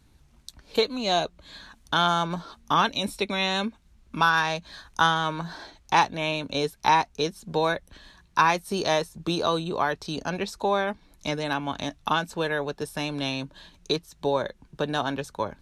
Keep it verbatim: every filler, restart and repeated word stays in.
hit me up um, on Instagram. My um, at name is at It's Bort, I T S B O U R T underscore. And then I'm on, on Twitter with the same name, It's Bort, but no underscore.